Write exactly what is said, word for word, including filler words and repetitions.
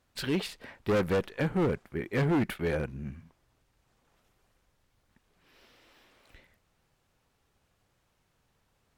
Maastricht, der wird erhöht, erhöht werden.